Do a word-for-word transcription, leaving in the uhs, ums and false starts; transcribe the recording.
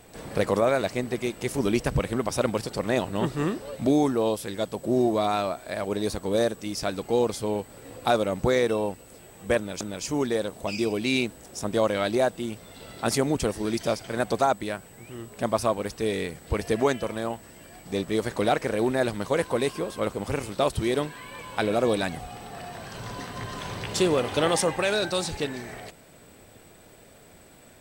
Recordar a la gente que, que futbolistas, por ejemplo, pasaron por estos torneos, ¿no? Uh-huh. Bulos, el Gato Cuba, Aurelio Saccoberti, Saldo Corso, Álvaro Ampuero, Werner Schuller, Juan Diego Lee, Santiago Regaliati. Han sido muchos los futbolistas, Renato Tapia, uh-huh. que han pasado por este, por este buen torneo del playoff escolar que reúne a los mejores colegios o a los que mejores resultados tuvieron a lo largo del año. Sí, bueno, que no nos sorprende entonces que